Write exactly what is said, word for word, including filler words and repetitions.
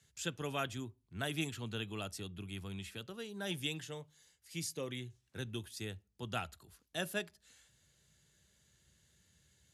przeprowadził największą deregulację od drugiej wojny światowej i największą w historii redukcję podatków. Efekt